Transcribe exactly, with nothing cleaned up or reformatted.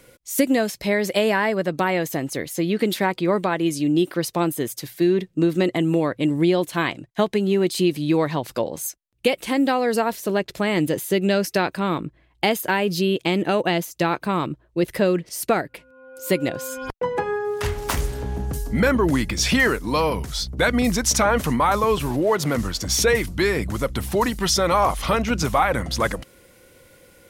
Signos pairs A I with a biosensor so you can track your body's unique responses to food, movement, and more in real time, helping you achieve your health goals. Get ten dollars off select plans at signos dot com, S I G N O S dot com, with code SPARK. Signos. Member Week is here at Lowe's. That means it's time for My Lowe's Rewards members to save big with up to forty percent off hundreds of items like a